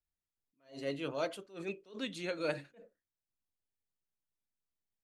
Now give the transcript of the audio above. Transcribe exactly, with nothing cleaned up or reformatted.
Mas Red Hot eu tô ouvindo todo dia agora.